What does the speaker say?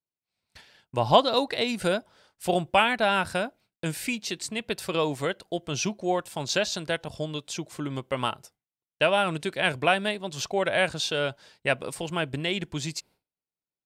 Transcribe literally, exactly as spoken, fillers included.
We hadden ook even voor een paar dagen een featured snippet veroverd op een zoekwoord van zesendertighonderd zoekvolume per maand. Daar waren we natuurlijk erg blij mee, want we scoorden ergens, uh, ja, volgens mij beneden positie